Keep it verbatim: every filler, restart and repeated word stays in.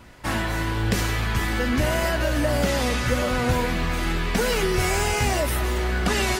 They never let go. We live, we